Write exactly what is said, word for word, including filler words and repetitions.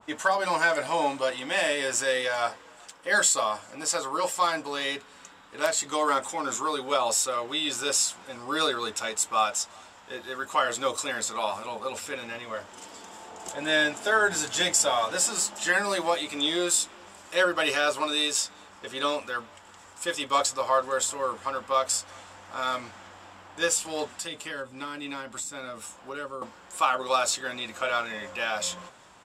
you probably don't have at home, but you may, is a uh, air saw. And this has a real fine blade. It'll actually go around corners really well, so we use this in really, really tight spots. It, it requires no clearance at all. It'll, it'll fit in anywhere. And then third is a jigsaw. This is generally what you can use. Everybody has one of these. If you don't, they're fifty bucks at the hardware store, or one hundred bucks. Um, this will take care of ninety-nine percent of whatever fiberglass you're going to need to cut out in your dash.